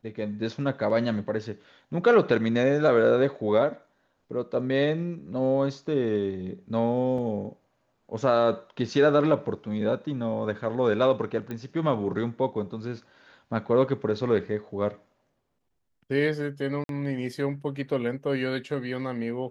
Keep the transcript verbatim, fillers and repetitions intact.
de que es una cabaña, me parece. Nunca lo terminé, la verdad, de jugar, pero también no, este, no, o sea, quisiera darle la oportunidad y no dejarlo de lado, porque al principio me aburrió un poco, entonces me acuerdo que por eso lo dejé de jugar. Sí, sí, tiene un inicio un poquito lento. Yo de hecho vi a un amigo